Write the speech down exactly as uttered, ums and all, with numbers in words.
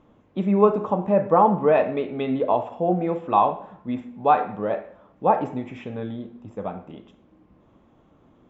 If you were to compare brown bread made mainly of wholemeal flour with white bread, what is nutritionally disadvantaged?